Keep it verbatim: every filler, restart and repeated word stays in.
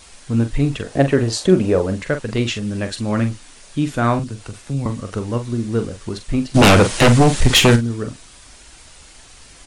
When the painter entered his studio in trepidation the next morning, he found that the form of the lovely Lilith was painted out of every picture in the room.